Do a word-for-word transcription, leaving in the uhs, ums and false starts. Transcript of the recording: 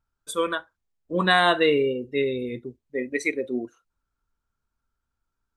persona, una de, de, tu- de- decir, de tus